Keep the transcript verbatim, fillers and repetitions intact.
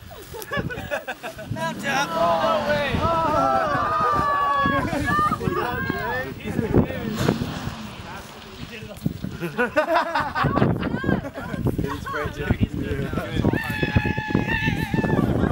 Now, Jack. Oh, wait. Oh. He's great, Jack. He's good.